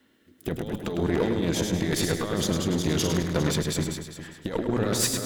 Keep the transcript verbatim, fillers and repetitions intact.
ja polttouhri omien syntiesi ja kansan syntien sovittamiseksi, ja uhrasi